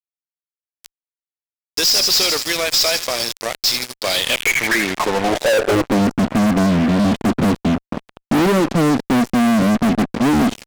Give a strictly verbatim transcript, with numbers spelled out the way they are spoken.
This episode of Real Life Sci-Fi is brought to you by Epic Read.